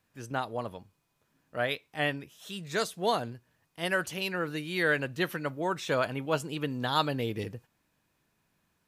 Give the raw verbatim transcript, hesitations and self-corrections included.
is not one of them, right? And he just won Entertainer of the Year in a different award show, and he wasn't even nominated